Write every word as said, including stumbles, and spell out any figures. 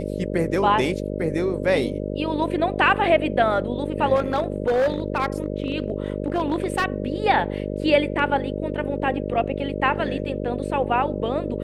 Que perdeu Vai. o dente, que perdeu, véi. E o Luffy não tava revidando. O Luffy falou, é. não vou lutar contigo. Porque o Luffy sabia que ele tava ali contra a vontade própria, que ele tava é. ali tentando salvar o bando.